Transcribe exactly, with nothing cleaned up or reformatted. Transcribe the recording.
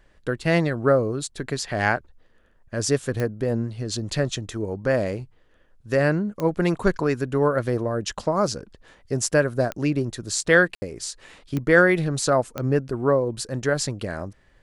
D'Artagnan rose, took his hat, as if it had been his intention to obey. Then, opening quickly the door of a large closet, instead of that leading to the staircase, he buried himself amid the robes and dressing-gown.